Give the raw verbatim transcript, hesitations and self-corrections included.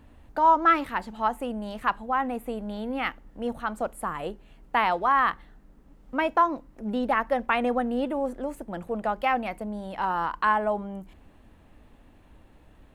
ก็ไม่ค่ะเฉพาะซีนนี้ค่ะเพราะว่าในซีนนี้เนี่ยมีความสดใสแต่ว่าไม่ต้องดีดาเกินไปในวันนี้ดูรู้สึกเหมือนคุณกอแก้วเนี่ยจะมีอารมณ์